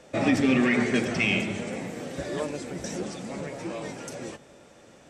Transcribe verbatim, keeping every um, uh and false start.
Please go to ring fifteen.